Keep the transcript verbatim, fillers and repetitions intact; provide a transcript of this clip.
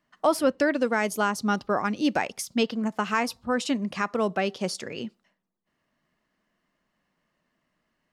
Also, a third of the rides last month were on e-bikes, making that the highest proportion in Capitol bike history.